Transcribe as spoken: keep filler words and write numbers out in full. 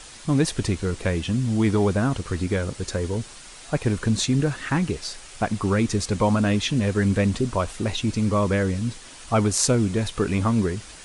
On this particular occasion, with or without a pretty girl at the table, I could have consumed a haggis, that greatest abomination ever invented by flesh-eating barbarians. I was so desperately hungry